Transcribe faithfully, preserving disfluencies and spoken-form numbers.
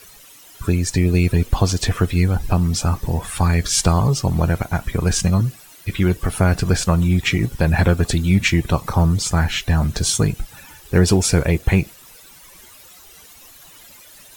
Please do leave a positive review, a thumbs up or five stars on whatever app you're listening on. If you would prefer to listen on YouTube, then head over to youtube.com slash down to sleep. There is also a pa-